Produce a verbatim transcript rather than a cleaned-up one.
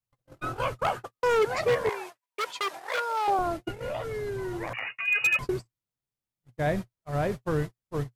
Oh, Timmy! It's your dog! Okay, alright, for, for